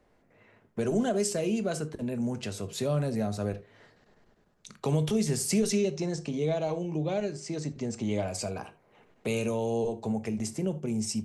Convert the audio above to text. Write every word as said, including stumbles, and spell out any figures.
Pero una vez ahí vas a tener muchas opciones, digamos, a ver, como tú dices, sí o sí tienes que llegar a un lugar, sí o sí tienes que llegar a Salar. Pero como que el destino principal